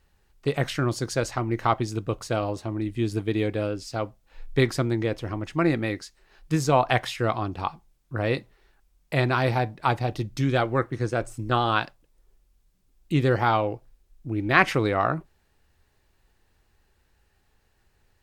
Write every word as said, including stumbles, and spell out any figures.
the external success, how many copies the book sells, how many views the video does, how big something gets, or how much money it makes. This is all extra on top, right? And I had, I've had to do that work because that's not either how we naturally are.